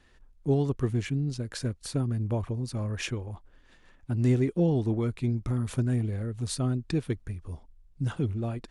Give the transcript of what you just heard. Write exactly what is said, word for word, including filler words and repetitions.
All the provisions, except some in bottles, are ashore, and nearly all the working paraphernalia of the scientific people. No light,